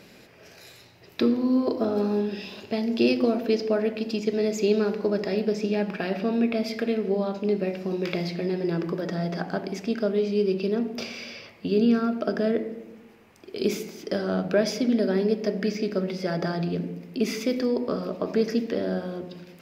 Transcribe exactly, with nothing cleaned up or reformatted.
तो पैनकेक और face powder की चीज़ें मैंने सेम आपको बताई, बस ये आप ड्राई फॉर्म में टेस्ट करें, वो आपने वेट फॉर्म में टेस्ट करना है, मैंने आपको बताया था। अब इसकी कवरेज ये देखिए ना, यानी आप अगर इस ब्रश से भी लगाएंगे तब भी इसकी कवरेज ज़्यादा आ रही है। इससे तो ऑब्वियसली